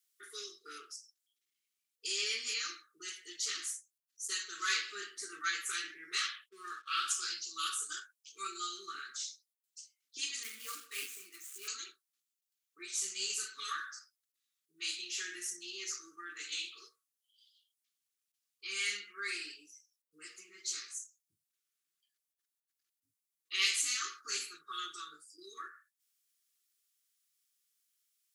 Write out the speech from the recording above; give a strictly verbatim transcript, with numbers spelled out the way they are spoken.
pose. Inhale, lift the chest. Step the right foot to the right side of your mat for Asva Anchalasana or low lunge. Keeping the heel facing the ceiling. Reach the knees apart, making sure this knee is over the ankle. And breathe, lifting the chest. Exhale, place the palms on the floor.